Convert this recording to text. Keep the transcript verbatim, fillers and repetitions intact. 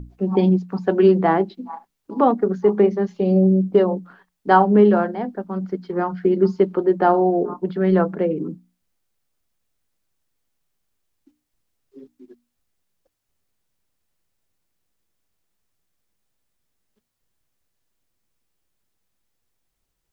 quem tem responsabilidade. Bom que você pensa assim, então, dar o melhor, né? Para quando você tiver um filho, você poder dar o, o de melhor para ele.